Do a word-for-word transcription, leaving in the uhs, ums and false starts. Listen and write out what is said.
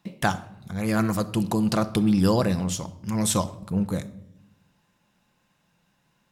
magari avranno fatto un contratto migliore, non lo so, non lo so, comunque